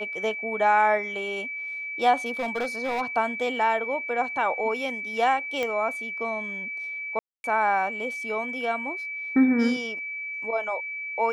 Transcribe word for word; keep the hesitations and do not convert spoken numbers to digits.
de curarle. Y así fue un proceso bastante largo, pero hasta hoy en día quedó así con, con esa lesión, digamos. Ujú. Y bueno, hoy